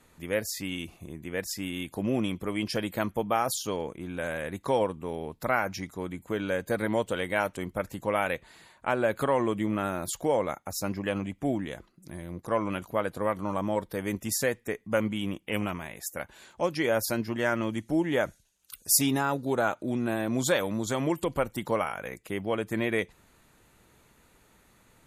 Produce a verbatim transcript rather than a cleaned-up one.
diversi, diversi comuni in provincia di Campobasso il ricordo tragico di quel terremoto è legato in particolare al crollo di una scuola a San Giuliano di Puglia, eh, un crollo nel quale trovarono la morte ventisette bambini e una maestra. Oggi a San Giuliano di Puglia si inaugura un museo, un museo molto particolare che vuole tenere